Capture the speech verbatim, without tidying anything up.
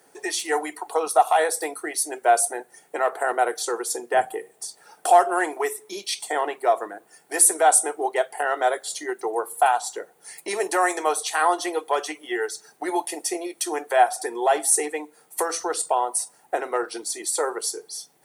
This year, we proposed the highest increase in investment in our paramedic service in decades. Partnering with each county government, this investment will get paramedics to your door faster. Even during the most challenging of budget years, we will continue to invest in life-saving, first response, and emergency services.